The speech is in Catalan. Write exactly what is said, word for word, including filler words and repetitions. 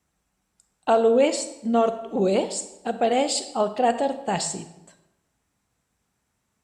A l'oest-nord-oest apareix el cràter Tàcit.